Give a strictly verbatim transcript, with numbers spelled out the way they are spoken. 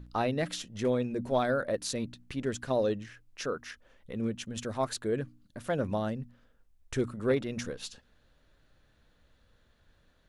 I next joined the choir at Saint Peter's College Church, in which Mister Hawksgood, a friend of mine, took great interest.